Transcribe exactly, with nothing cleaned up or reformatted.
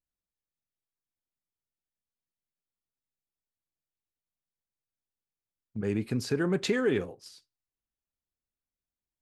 Maybe consider materials.